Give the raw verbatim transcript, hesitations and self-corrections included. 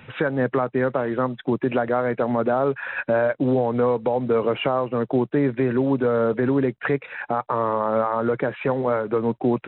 Si elle implantait un, par exemple, du côté de la gare intermodale, euh, où on a borne de recharge d'un côté, vélo de vélo électrique en, en, en location euh, d'un autre côté.